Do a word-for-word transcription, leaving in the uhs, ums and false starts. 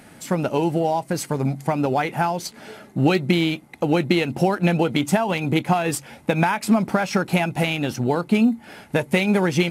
from the Oval Office, for the, from the White House, would be would be important and would be telling, because the maximum pressure campaign is working. The thing the regime